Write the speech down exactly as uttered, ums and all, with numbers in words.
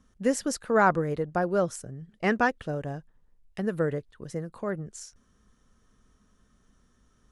This was corroborated by Wilson and by Clodagh, and the verdict was in accordance.